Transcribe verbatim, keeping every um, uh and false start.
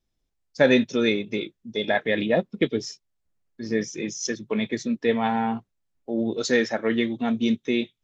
O sea, dentro de, de, de la realidad, porque pues, pues es- es- se supone que es un tema o, o se desarrolla en un ambiente